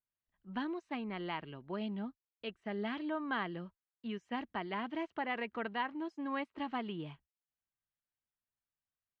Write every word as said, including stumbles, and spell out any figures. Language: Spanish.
Vamos a inhalar lo bueno, exhalar lo malo y usar palabras para recordarnos nuestra valía.